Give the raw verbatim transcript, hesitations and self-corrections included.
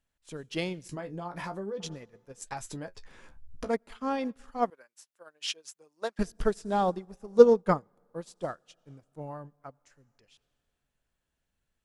Sir James might not have originated this estimate, but a kind providence furnishes the limpest personality with a little gunk or starch in the form of tradition.